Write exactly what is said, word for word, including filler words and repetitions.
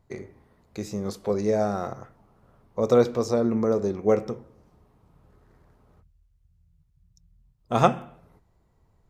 que, que si nos podía otra vez pasar el número del huerto. Ajá.